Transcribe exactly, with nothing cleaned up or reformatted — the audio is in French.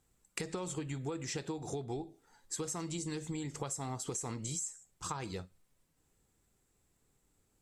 quatorze rue du Bois du Château Grosbeau, soixante-dix-neuf mille trois cent soixante-dix Prailles